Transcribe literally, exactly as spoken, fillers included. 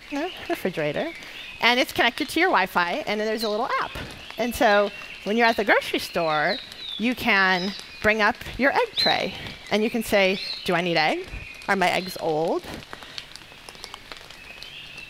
refrigerator, and it's connected to your Wi-Fi, and then there's a little app. And so when you're at the grocery store, you can bring up your egg tray, and you can say, do I need egg? Are my eggs old?